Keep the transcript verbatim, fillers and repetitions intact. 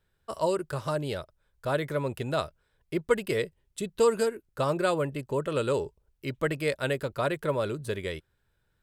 ఔర్ కహానియా కార్యక్రమం కింద ఇప్పటికే చిత్తోర్ఘర్, కాంగ్రా వంటి కోటలలో ఇప్పటికే అనేక కార్యక్రమాలు జరిగాయి.